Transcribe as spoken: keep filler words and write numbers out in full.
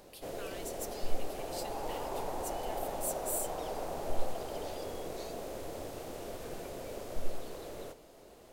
recognizes communication patterns and differences.